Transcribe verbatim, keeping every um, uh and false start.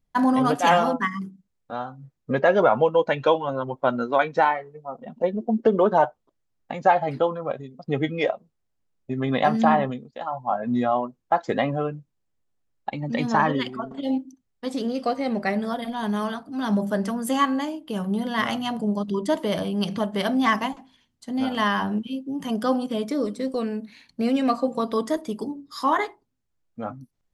À, mono Anh nó người trẻ ta hơn mà. à, người ta cứ bảo mono thành công là, là một phần là do anh trai, nhưng mà em thấy nó cũng tương đối thật. Anh trai thành công như vậy thì có nhiều kinh nghiệm, thì mình là em trai thì Ừ, mình cũng sẽ học hỏi nhiều, phát triển nhanh hơn. Anh anh nhưng mà trai với lại thì có thêm, với chị nghĩ có thêm một cái nữa đấy là nó nó cũng là một phần trong gen đấy, kiểu như là anh vâng, em cùng có tố chất về nghệ thuật, về âm nhạc ấy, cho nên vâng, là mới cũng thành công như thế chứ chứ còn nếu như mà không có tố chất thì cũng khó đấy. vâng.